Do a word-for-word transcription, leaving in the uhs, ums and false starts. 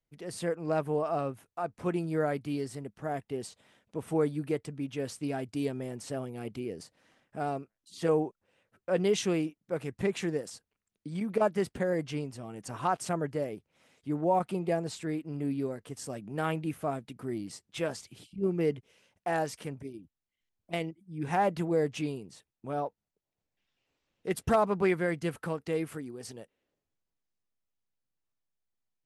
a certain level of uh, putting your ideas into practice before you get to be just the idea man selling ideas. Um, so initially, okay, picture this. You got this pair of jeans on. It's a hot summer day. You're walking down the street in New York. It's like ninety-five degrees, just humid as can be. And you had to wear jeans. Well, it's probably a very difficult day for you, isn't it?